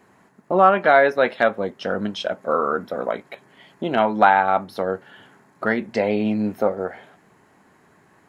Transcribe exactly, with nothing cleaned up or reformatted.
A lot of guys, like, have, like, German Shepherds, or, like, you know, Labs, or Great Danes, or